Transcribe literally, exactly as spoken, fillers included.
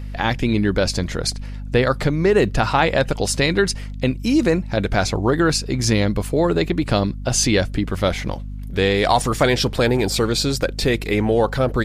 acting in your best interest. They are committed to high ethical standards and even had to pass a rigorous exam before they could become a C F P professional. They offer financial planning and services that take a more comprehensive